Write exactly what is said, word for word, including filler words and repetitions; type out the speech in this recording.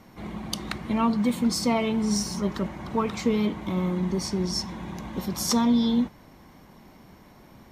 And all the different settings, this is like a portrait, and this is if it's sunny.